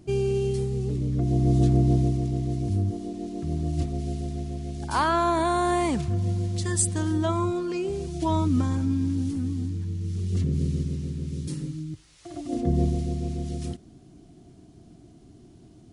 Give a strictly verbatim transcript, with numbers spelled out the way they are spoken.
I'm just a lonely woman.